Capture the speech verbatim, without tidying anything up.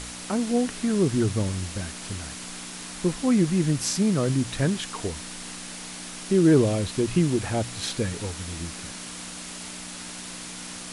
I won't hear of your going back tonight, before you've even seen our new tennis court. He realized that he would have to stay over the weekend.